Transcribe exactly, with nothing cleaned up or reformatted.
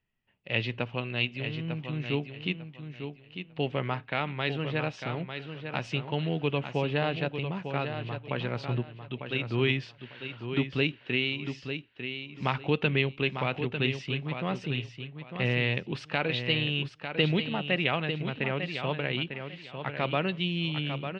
É, a gente tá falando aí de um, de um jogo que, de um jogo que pô, vai marcar mais uma geração, assim como o God of War já, já tem marcado, marcou a geração do, do Play dois, do Play três, do Play três, marcou também o Play quatro e o Play cinco, então assim, é, os caras têm tem muito material, né, tem material de sobra aí, acabaram de